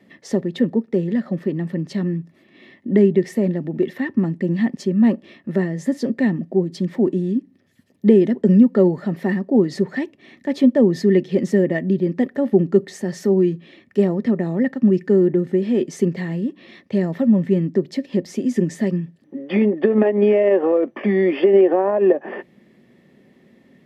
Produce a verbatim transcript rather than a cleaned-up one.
so với chuẩn quốc tế là không phẩy năm phần trăm. Đây được xem là một biện pháp mang tính hạn chế mạnh và rất dũng cảm của chính phủ Ý. Để đáp ứng nhu cầu khám phá của du khách, các chuyến tàu du lịch hiện giờ đã đi đến tận các vùng cực xa xôi, kéo theo đó là các nguy cơ đối với hệ sinh thái, theo phát ngôn viên tổ chức Hiệp sĩ Rừng Xanh.